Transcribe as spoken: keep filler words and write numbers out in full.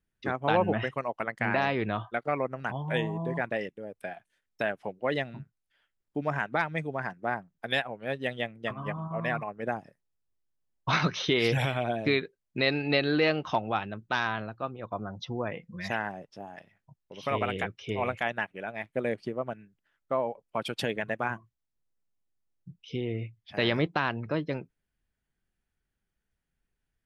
ใช่เพราะว่าผมอุดตันไหมเป็นคนออกกำลังยังกายได้อยู่เนาะแล้วก็ลดน้ำหนัอ๋อกไอ้ด้วยการไดเอทด้วยแต่แต่ผมก็ยังคุมอาหารบ้างไม่คุมอาหารบ้างอันเนี้ยผมยังยังยัอ๋งยังเอาแน่เอาอนอนไม่ได้โอเคใชคือ่เน้นเน้นเรื่องของหวานน้ำตาลแล้วก็มีออกกำลังช่วยถูกไหมใช่ใช่ผมโอเคเป็นคนออกกำลังกายโอเคออกกำลังกายหนักอยู่แล้วไงก็เลยคิดว่ามันก็พอชดเชยกันได้บ้างโอเคใช่แต่ยังไม่ตันก็ยัง